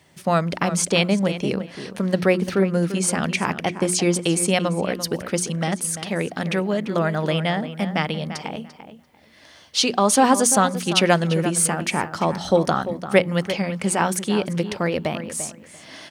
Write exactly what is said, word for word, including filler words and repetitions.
Performed I'm Standing With You from the Breakthrough Movie soundtrack at this year's A C M Awards with Chrissy Metz, Carrie Underwood, Lauren Elena, and Maddie and Tay. She also has a song featured on the movie's soundtrack called Hold On, written with Karen Kozowski and Victoria Banks.